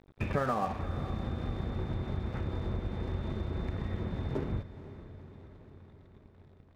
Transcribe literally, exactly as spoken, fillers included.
Turn off.